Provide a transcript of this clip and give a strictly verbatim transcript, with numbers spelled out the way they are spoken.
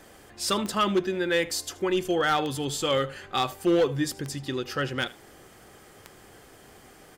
sometime within the next twenty-four hours or so uh, for this particular treasure map.